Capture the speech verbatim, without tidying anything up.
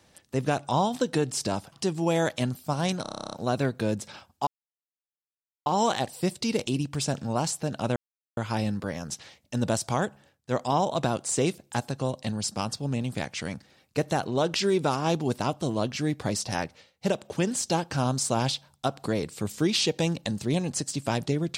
They've got all the good stuff, activewear and fine leather goods, all at fifty to eighty percent less than other high-end brands. And the best part? They're all about safe, ethical, and responsible manufacturing. Get that luxury vibe without the luxury price tag. Hit up quince.com slash upgrade for free shipping and three sixty-five day return